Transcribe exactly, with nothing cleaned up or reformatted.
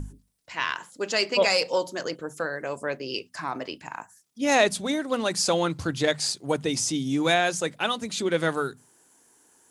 path, which I think well, I ultimately preferred over the comedy path. Yeah, it's weird when like someone projects what they see you as. Like, I don't think she would have ever